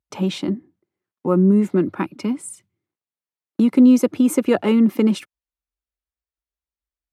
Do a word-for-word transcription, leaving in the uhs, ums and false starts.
meditation or a movement practice. You can use a piece of your own finished